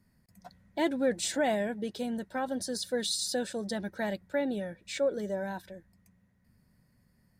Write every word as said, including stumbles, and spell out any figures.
Edward Schreyer became the province's first Social Democratic premier shortly thereafter.